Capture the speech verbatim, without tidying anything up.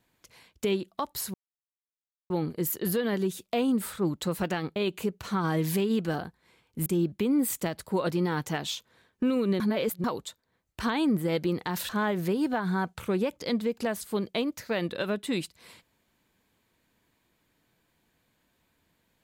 Dei Opswung is sonnerlich einfru to verdank Elke Paul Weber, de Binstat-Koordinatasch. Nun na ist haut. Pein selbin a Paul Weber ha Projektentwicklers von Eintrend übertücht.